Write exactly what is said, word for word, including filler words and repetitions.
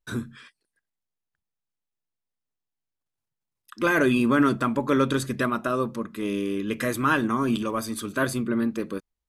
Claro, y bueno, tampoco el otro es que te ha matado porque le caes mal, ¿no? Y lo vas a insultar, simplemente pues